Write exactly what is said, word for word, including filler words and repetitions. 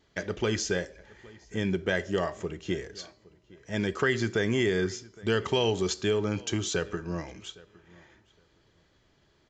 at the play set in the backyard for the kids. And the crazy thing is, their clothes are still in two separate rooms.